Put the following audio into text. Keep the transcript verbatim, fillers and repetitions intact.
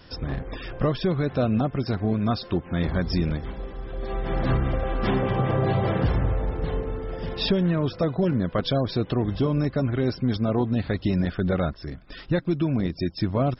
Пра ўсё гэта на працягу наступнай гадзіны. Сёння ў Стакгольме пачаўся трохдзённы кангрэс Міжнароднай хакейнай федэрацыі. Як вы думаеце, ці варта